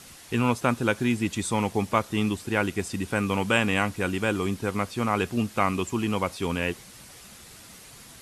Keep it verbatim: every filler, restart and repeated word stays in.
E nonostante la crisi ci sono comparti industriali che si difendono bene anche a livello internazionale puntando sull'innovazione